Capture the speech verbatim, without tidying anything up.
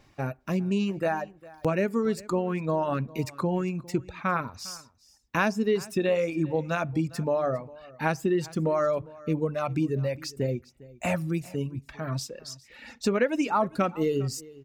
that. I mean that whatever is going on, it's going to pass. As it is today, it will not be tomorrow. As it is tomorrow, it will not be the next day. Everything passes. So whatever the outcome is,